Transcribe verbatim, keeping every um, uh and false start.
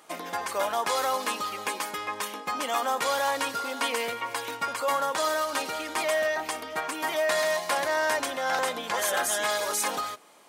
Ukaona bora unikimbie, mimi naona bora nikwimbie. Ukaona bora unikimbie, mie barani nani na sasa.